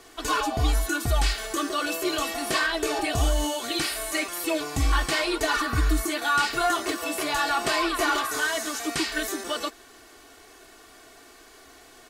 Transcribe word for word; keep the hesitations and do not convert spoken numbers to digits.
Quand tu pisses le sang, comme dans le silence des agneaux. Terroriste, section, Al-Qaïda. J'ai vu tous ces rappeurs défoncer à la baïda. Lance radio, je te coupe le sous pendant